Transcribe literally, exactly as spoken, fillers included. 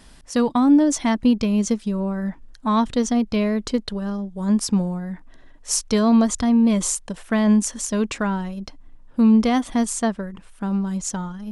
So on those happy days of yore, oft as I dared to dwell once more, still must I miss the friends so tried, whom death has severed from my side.